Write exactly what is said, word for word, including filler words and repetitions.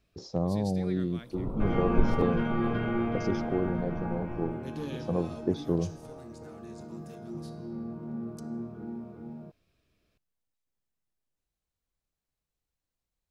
e tudo que envolve essa, essa escolha, né, de novo, essa nova pessoa.